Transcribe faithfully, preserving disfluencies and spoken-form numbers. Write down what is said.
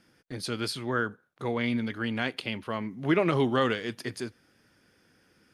And so this is where Gawain and the Green Knight came from. We don't know who wrote it. it it's a